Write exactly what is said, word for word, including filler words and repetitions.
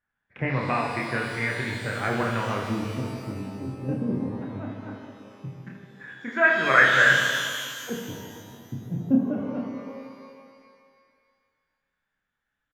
Came about because Anthony said, I want to know how to do. It's exactly what I said.